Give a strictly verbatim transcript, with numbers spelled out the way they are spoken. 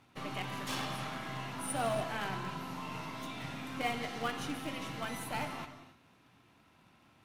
exercise. So um, then once you finish one set,